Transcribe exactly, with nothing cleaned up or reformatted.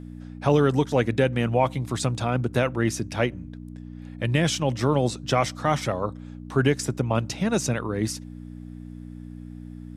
Heller had looked like a dead man walking for some time, but that race had tightened. And National Journal's Josh Kraushaar predicts that the Montana Senate race